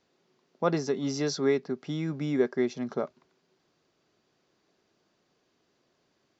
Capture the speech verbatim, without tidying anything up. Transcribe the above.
what is the easiest way to P U B Recreation Club